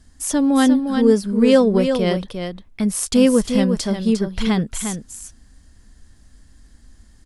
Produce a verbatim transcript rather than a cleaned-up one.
Someone, Someone who is who real, is real wicked, wicked, and stay and with stay him with till him he till repents. He repents.